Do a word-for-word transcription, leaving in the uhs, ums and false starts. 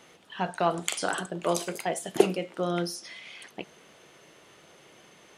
had gone, so I had them both replaced. I think it was like